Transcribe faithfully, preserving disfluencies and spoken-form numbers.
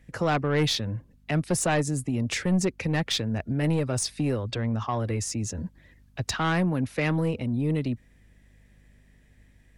Collaboration emphasizes the intrinsic connection that many of us feel during the holiday season, a time when family and unity